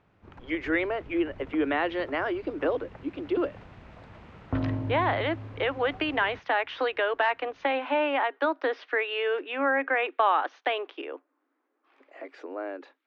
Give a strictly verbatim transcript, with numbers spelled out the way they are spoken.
You dream it, you, if you imagine it now, you can build it. You can do it. Yeah, it, it would be nice to actually go back and say, hey, I built this for you. You were a great boss. Thank you. Excellent.